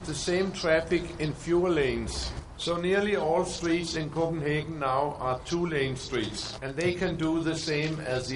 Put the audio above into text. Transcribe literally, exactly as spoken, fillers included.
The same traffic in fewer lanes. So nearly all streets in Copenhagen now are two-lane streets, and they can do the same as the